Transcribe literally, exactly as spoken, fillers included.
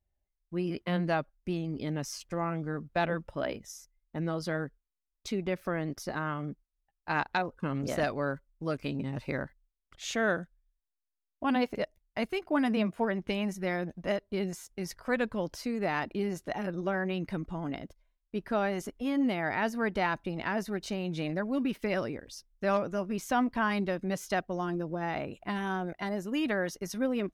we end up being in a stronger, better place. And those are two different um, uh, outcomes yeah. that we're looking at here. Sure. Well, I, th- I think one of the important things there that is, is critical to that is the learning component. Because in there, as we're adapting, as we're changing, there will be failures. There'll, there'll be some kind of misstep along the way. Um, and as leaders, it's really important